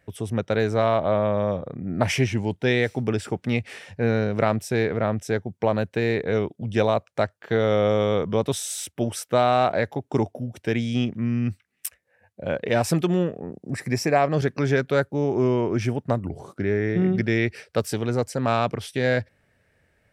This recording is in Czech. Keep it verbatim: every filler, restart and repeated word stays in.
co jsme tady za uh, naše životy jako byli schopni uh, v rámci, v rámci jako planety uh, udělat, tak uh, byla to spousta jako kroků, který mm, uh, já jsem tomu už kdysi dávno řekl, že je to jako uh, život na dluh, kdy, hmm. kdy ta civilizace má prostě